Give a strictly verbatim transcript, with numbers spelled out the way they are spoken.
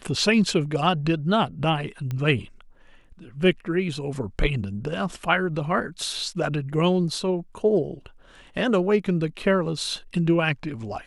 the saints of God did not die in vain. Their victories over pain and death fired the hearts that had grown so cold and awakened the careless into active life.